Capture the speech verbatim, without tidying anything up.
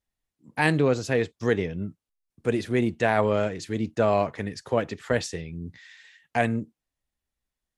Andor, as I say, is brilliant, but it's really dour, it's really dark, and it's quite depressing. And